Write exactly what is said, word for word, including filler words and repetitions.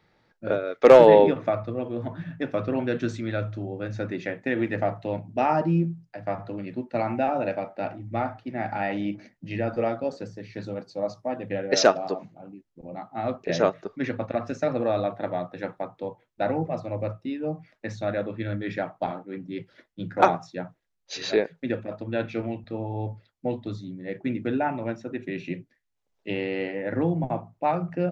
Eh, però Io ho fatto proprio, io ho fatto proprio un viaggio simile al tuo, pensate, cioè, te quindi hai fatto Bari, hai fatto quindi tutta l'andata, l'hai fatta in macchina, hai girato la costa e sei sceso verso la Spagna per arrivare esatto, a, a Lisbona. Ah, ok. esatto. Invece ho fatto la stessa cosa però dall'altra parte, cioè ho fatto da Roma, sono partito e sono arrivato fino invece a Pag, quindi in Ah, Croazia. sì, sì. Quindi ho fatto un viaggio molto, molto simile. Quindi quell'anno, pensate, feci eh, Roma, Pag